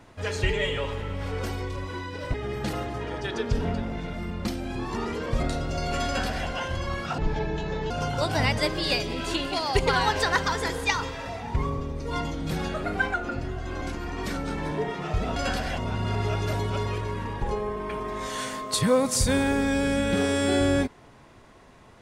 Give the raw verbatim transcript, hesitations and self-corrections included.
这谁脸有？这这这这。我本来在闭眼睛听，我整的好想笑。就此。